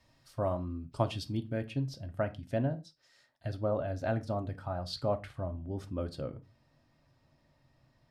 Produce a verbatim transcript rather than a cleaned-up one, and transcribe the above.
from Conscious Meat Merchants and Frankie Fenners, as well as Alexander Kyle Scott from Wolf Moto.